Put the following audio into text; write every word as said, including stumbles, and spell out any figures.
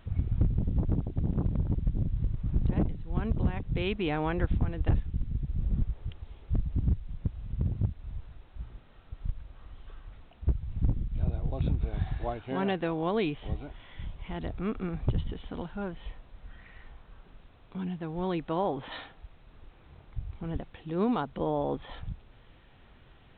That is one black baby. I wonder if one of the No, that wasn't the white hair. One of the woolies was it? Had it. Mm-mm, just his little hooves. One of the woolly bulls. One of the Pluma bulls.